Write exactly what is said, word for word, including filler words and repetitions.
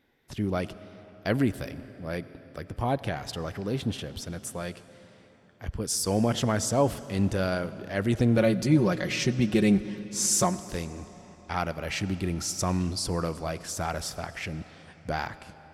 through like everything, like like the podcast or like relationships. And it's like, I put so much of myself into everything that I do. Like I should be getting something out of it. I should be getting some sort of like satisfaction back.